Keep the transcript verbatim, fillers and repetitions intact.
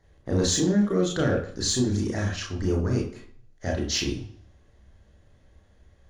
"And the sooner it grows dark, the sooner the ash will be awake," added she.